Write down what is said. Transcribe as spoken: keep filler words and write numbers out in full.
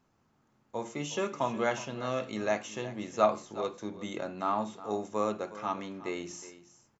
Official congressional election results were to be announced over the coming days